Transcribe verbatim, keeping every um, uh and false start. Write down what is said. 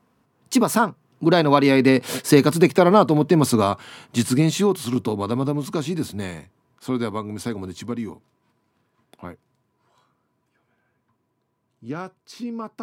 千葉さんぐらいの割合で生活できたらなと思っていますが、実現しようとするとまだまだ難しいですね。それでは番組最後まで千葉リオ、はい、やっちまた